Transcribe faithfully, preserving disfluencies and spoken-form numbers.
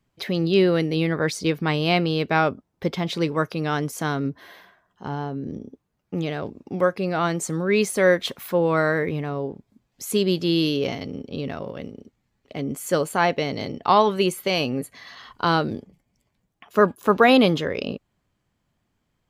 between you and the University of Miami about potentially working on some, um, you know, working on some research for, you know, C B D and, you know, and, and psilocybin and all of these things um, for, for brain injury.